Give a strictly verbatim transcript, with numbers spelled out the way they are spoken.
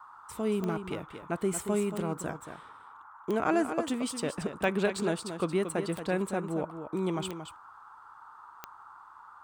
swojej mapie, na tej swojej drodze. No ale, no, ale oczywiście, oczywiście ta grzeczność kobieca, dziewczęca było, nie masz